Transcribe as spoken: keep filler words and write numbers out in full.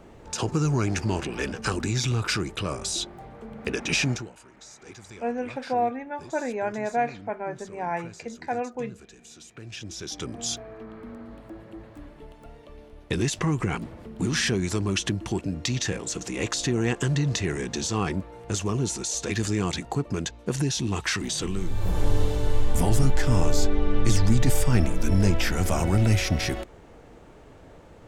top-of-the-range model in Audi's luxury class. In addition to offering state-of-the-art luxury, mewn chwaraeon eraill pan oedd yn iau cyn canolbwyntio suspension systems. In this program, we'll show you the most important details of the exterior and interior design, as well as the state-of-the-art equipment of this luxury saloon. Volvo Cars is redefining the nature of our relationship.